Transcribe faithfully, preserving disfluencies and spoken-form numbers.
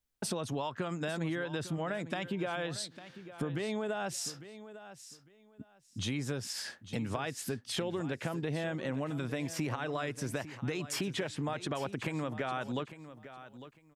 So let's welcome them so here welcome this morning. Thank you, guys Thank you guys for being with us. Being with us. Jesus, Jesus invites the children invites to come to him, and one of the things he highlights is that they teach us much about what the kingdom of God looks like.